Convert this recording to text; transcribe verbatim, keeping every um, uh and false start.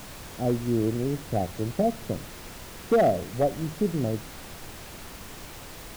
a urinary tract infection. So, what you should make